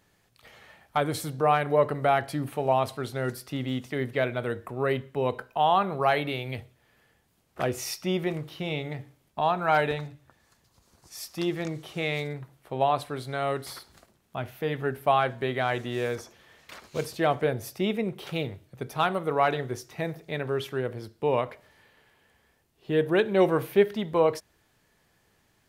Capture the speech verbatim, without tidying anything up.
Hi, this is Brian. Welcome back to Philosopher's Notes T V. Today we've got another great book, On Writing by Stephen King. On Writing, Stephen King, Philosopher's Notes, my favorite five big ideas. Let's jump in. Stephen King, at the time of the writing of this tenth anniversary of his book, he had written over fifty books.